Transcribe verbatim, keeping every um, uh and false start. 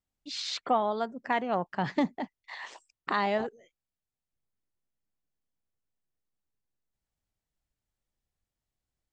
Escola do Carioca. Aí eu,